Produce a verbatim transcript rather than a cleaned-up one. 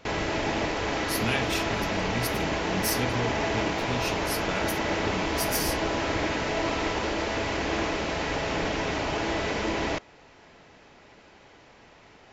Snatch has been listed on several publications' fast album lists.